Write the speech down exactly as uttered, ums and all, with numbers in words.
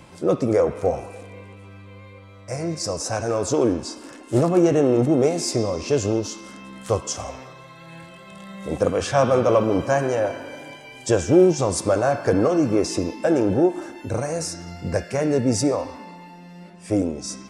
No tingueu por. Ells alçaren els ulls i no veieren ningú més sinó Jesús tot sol. Mentre baixaven de la muntanya, Jesús els manà que no diguessin a ningú res d'aquella visió, fins